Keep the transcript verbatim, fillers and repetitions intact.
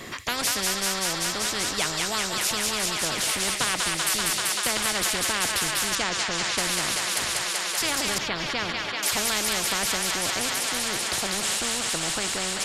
当时呢，我们都是仰望千仞的学霸笔记，在他的学霸笔记下求生啊。这样的想象从来没有发生过，哎，就是童书怎么会跟